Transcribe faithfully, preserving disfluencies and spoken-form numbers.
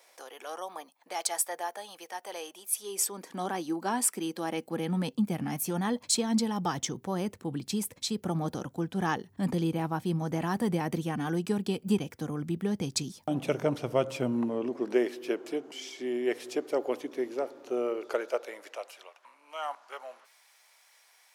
scriitorilor români. De această dată, invitatele ediției sunt Nora Iuga, scriitoare cu renume internațional, și Angela Baciu, poet, publicist și promotor cultural. Întâlnirea va fi moderată de Adriana lui Gheorghe, directorul bibliotecii. Încercăm să facem lucruri de excepție și excepția o constituie exact calitatea invitațiilor. Noi avem un